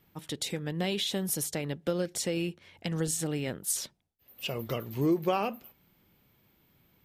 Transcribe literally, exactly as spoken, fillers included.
determination, sustainability, and resilience. So we've got rhubarb,